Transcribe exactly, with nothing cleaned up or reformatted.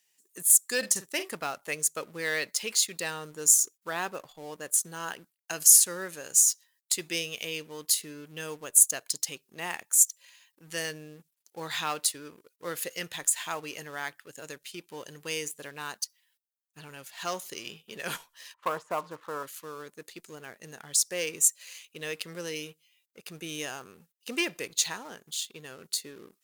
It's good to think about things, but where it takes you down this rabbit hole that's not of service to being able to know what step to take next, then or how to or if it impacts how we interact with other people in ways that are not, I don't know if healthy, you know, for ourselves or for for the people in our in our space, you know, it can really it can be, um, it can be a big challenge, you know, to